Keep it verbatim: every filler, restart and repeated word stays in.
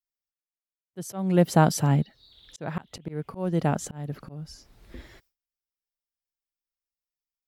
The song lives outside, so it had to be recorded outside, of course.